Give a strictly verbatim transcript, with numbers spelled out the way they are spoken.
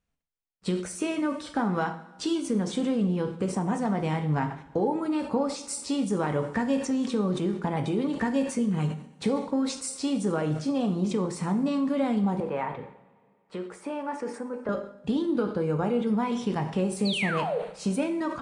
熟成の期間はチーズの種類によって様々であるが、おおむね硬質チーズはろっかげつ以上じゅうからじゅうにかげつ以内、超硬質チーズはいちねん以上さんねんぐらいまでである。熟成が進むとリンドと呼ばれる枚比が形成され、自然の